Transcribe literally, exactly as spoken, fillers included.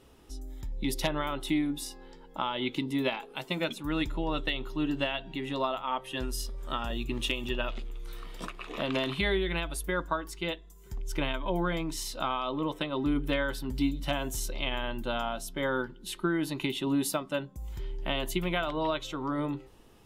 use ten round tubes, uh, you can do that. I think that's really cool that they included that. Gives you a lot of options. Uh, you can change it up. And then here you're gonna have a spare parts kit. It's gonna have O-rings, uh, a little thing of lube there, some detents, and uh, spare screws in case you lose something. And it's even got a little extra room